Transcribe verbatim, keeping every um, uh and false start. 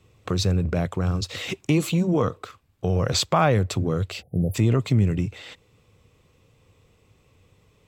presented backgrounds. If you work or aspire to work in the theater community,